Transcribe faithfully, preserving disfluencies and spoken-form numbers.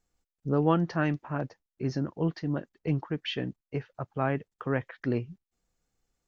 The one-time pad is an ultimate encryption if applied correctly.